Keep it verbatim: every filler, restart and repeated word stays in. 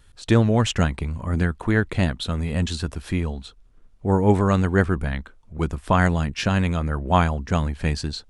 Still more striking are their queer camps on the edges of the fields, or over on the riverbank, with the firelight shining on their wild, jolly faces.